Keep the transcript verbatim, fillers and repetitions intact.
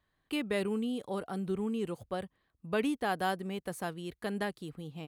کہ بیرونی اور اندرونی رخ پر بڑی تعداد میں تصاویر کندہ کی ہوئی ہیں ۔